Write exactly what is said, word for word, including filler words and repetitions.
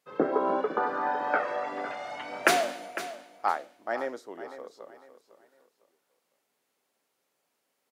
Hi, my name is Julio Sosa.